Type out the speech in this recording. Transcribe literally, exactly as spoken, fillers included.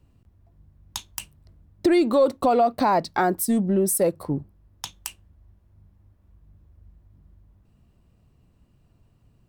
three gold color card and two blue circle.